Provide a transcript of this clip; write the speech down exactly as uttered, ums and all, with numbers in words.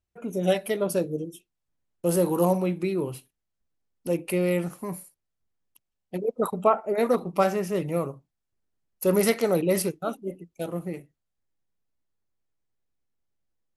Porque usted sabe que los seguros, los seguros son muy vivos. Hay que ver. A mí me preocupa, a mí me preocupa ese señor. Usted me dice que no hay lesionados, y que el carro que.